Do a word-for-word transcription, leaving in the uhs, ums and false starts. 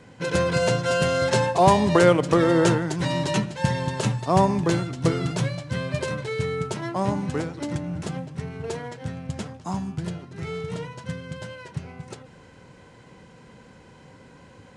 Umbrella bird, umbrella bird, umbrella bird, umbrella bird.